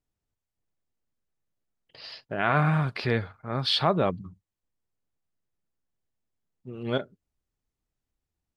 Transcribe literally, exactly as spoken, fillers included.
Ja, okay. Ja, schade aber. Ja.